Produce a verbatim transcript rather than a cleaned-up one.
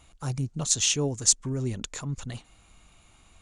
I need not assure this brilliant company.